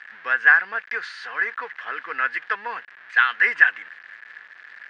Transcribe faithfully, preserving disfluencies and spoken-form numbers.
बजारमा त्यो सडेको फलको नजिक त म जाँदै जाँदिन।